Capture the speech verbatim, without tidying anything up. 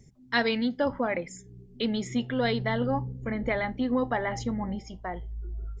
A Benito Juárez, hemiciclo a Hidalgo, frente al antiguo Palacio Municipal.